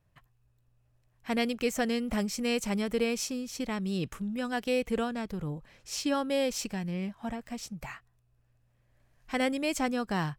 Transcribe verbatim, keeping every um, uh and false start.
하나님께서는 당신의 자녀들의 신실함이 분명하게 드러나도록 시험의 시간을 허락하신다. 하나님의 자녀가